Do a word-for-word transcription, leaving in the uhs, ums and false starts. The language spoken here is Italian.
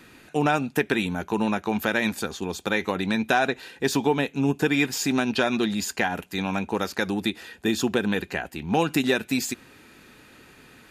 Un'anteprima con una conferenza sullo spreco alimentare e su come nutrirsi mangiando gli scarti non ancora scaduti dei supermercati. Molti gli artisti